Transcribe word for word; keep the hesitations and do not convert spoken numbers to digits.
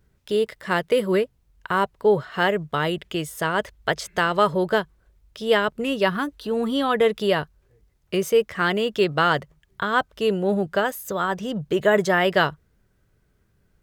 Cake खाते हुए आपको हर बाइट के साथ पछतावा होगा कि आपने यहाँ क्यों ही ऑर्डर किया। इसे खाने के बाद आपके मुंह का स्वाद ही बिगड़ जाएगा।